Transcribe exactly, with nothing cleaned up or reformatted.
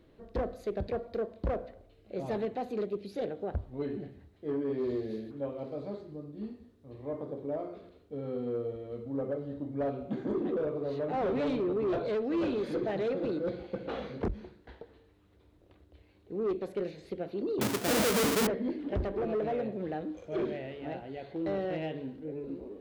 Trop, c'est pas trop, trop, trop. Et ah. Ça ne veut pas s'il est difficile, quoi. Oui. Et dans la passage, ils m'ont dit, rapatapla, euh, boulabang yikumblan. Ah oui, oui, et oui, c'est pareil, oui. Oui, parce que c'est pas fini. Ratapla, boulabang yikumblan. Il y a